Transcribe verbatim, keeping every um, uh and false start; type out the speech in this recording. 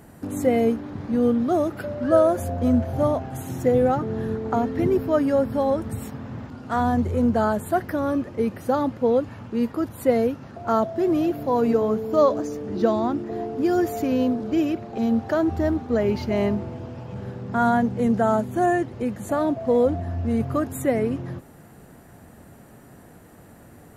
Say, you look lost in thought, Sarah. A penny for your thoughts. And in the second example, we could say, a penny for your thoughts, John. You seem deep in contemplation. And in the third example, we could say,